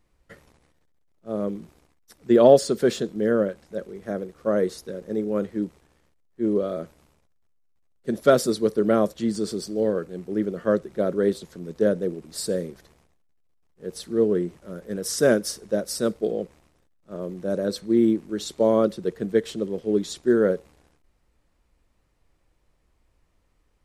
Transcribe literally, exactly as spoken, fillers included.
um, the all-sufficient merit that we have in Christ, that anyone who who uh, confesses with their mouth Jesus is Lord and believe in their heart that God raised him from the dead, they will be saved. It's really, uh, in a sense, that simple, um, that as we respond to the conviction of the Holy Spirit,